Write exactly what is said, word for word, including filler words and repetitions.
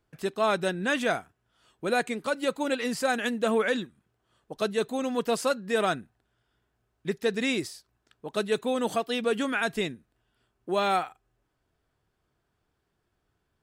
اعتقادا نجا، ولكن قد يكون الانسان عنده علم، وقد يكون متصدرا للتدريس، وقد يكون خطيب جمعة